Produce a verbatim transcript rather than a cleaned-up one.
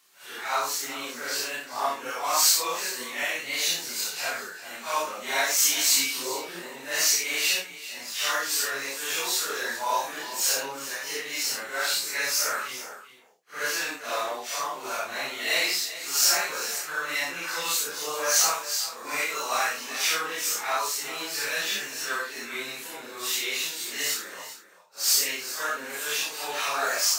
The Palestinian President Mahmoud Abbas spoke at the United Nations in September and called on the I C C to open an investigation and to charge Israeli officials for their involvement in settlement activities and aggressions against our people. President Donald Trump will have ninety days to decide whether to permanently close the P L O S office or waive the law to determine for Palestinians to enter into direct and meaningful negotiations with Israel. A State Department official told Haaretz